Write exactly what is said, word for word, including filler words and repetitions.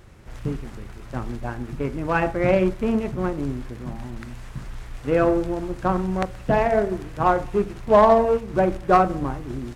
He could be sometimes get me wife for eighteen or twenty inches long. The old woman come upstairs, hard she could swallow, great God Almighty.